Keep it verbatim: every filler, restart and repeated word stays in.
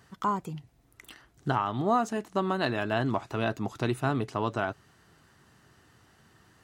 قادم. نعم، وسيتضمن الإعلان محتويات مختلفة مثل وضع